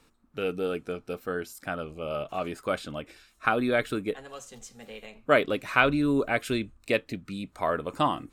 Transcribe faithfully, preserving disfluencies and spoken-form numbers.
the, the like the, the first kind of uh, obvious question, like how do you actually get, and the most intimidating, right? Like how do you actually get to be part of a con?